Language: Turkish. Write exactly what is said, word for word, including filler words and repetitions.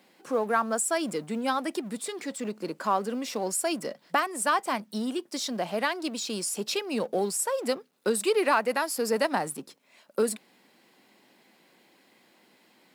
programlasaydı, dünyadaki bütün kötülükleri kaldırmış olsaydı, ben zaten iyilik dışında herhangi bir şeyi seçemiyor olsaydım, özgür iradeden söz edemezdik. Özgür